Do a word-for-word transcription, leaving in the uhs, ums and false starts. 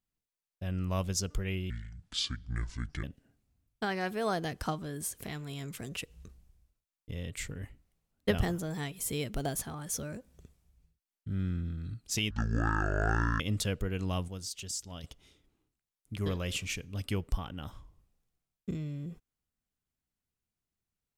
then love is a pretty significant. Like, I feel like that covers family and friendship. Yeah, true. Depends no. on how you see it, but that's how I saw it. Mm. See, the way I interpreted love was just like your relationship, like your partner. Mm.